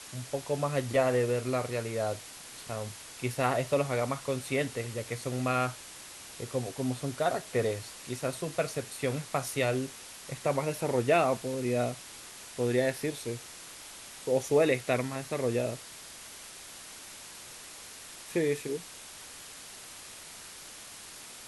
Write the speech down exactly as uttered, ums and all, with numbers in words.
un poco más allá de ver la realidad. O sea, quizás esto los haga más conscientes, ya que son más, eh, como, como son caracteres. Quizás su percepción espacial está más desarrollada, podría, podría decirse, o suele estar más desarrollada. Sí, sí.